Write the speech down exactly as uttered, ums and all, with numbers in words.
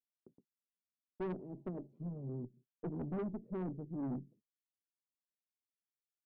For at that time it will be declared to him